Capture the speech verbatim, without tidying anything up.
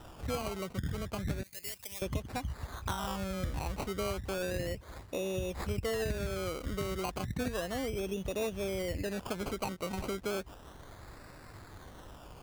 Lo que tiene tanto de exterior como de costa han, han sido pues, eh, fruto de, de, del atractivo, ¿no? Y del interés de, de nuestros visitantes, así que